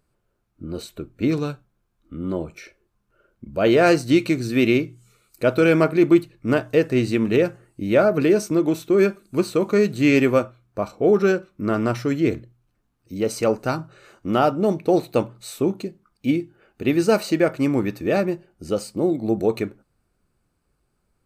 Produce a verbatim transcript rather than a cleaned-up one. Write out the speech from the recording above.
Наступила ночь. Боясь диких зверей, которые могли быть на этой земле, я влез на густое высокое дерево, похожее на нашу ель. Я сел там, на одном толстом суке, и, привязав себя к нему ветвями, заснул глубоким